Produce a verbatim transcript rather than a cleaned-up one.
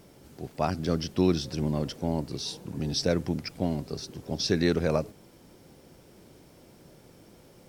por parte de auditores do Tribunal de Contas, do Ministério Público de Contas, do conselheiro relator.